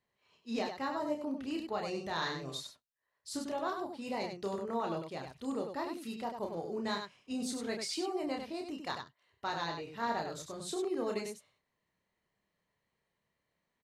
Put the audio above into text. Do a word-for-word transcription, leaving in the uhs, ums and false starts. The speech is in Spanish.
y acaba de cumplir cuarenta años. Su trabajo gira en torno a lo que Arturo califica como una insurrección energética para alejar a los consumidores